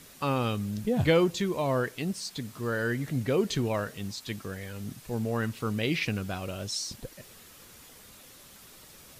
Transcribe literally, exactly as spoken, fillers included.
Um, yeah. Go to our Instagram. You can go to our Instagram for more information about us.